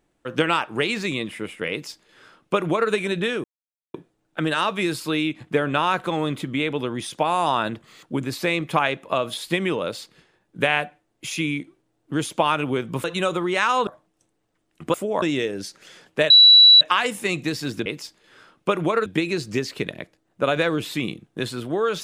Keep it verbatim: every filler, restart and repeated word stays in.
They're not raising interest rates, but what are they going to do? I mean, obviously, they're not going to be able to respond with the same type of stimulus that she responded with before. But, you know, the reality before is that I think this is the, but what are the biggest disconnect that I've ever seen? This is worse